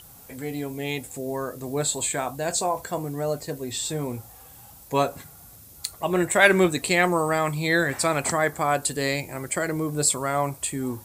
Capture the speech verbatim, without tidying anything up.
a video made for the whistle shop. That's all coming relatively soon. But I'm going to try to move the camera around here. It's on a tripod today, and I'm going to try to move this around to